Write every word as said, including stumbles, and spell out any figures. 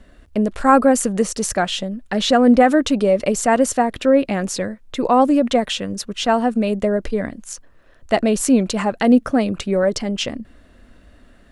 In the progress of this discussion, I shall endeavor to give a satisfactory answer to all the objections which shall have made their appearance, that may seem to have any claim to your attention.